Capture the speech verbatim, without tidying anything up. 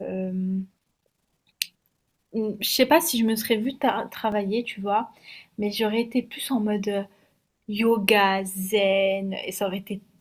Hem, mmh, je sais pas si je me serais vue ta travailler, tu vois? Mais j'aurais été plus en mode, heu, yoga, zen et ça aurait été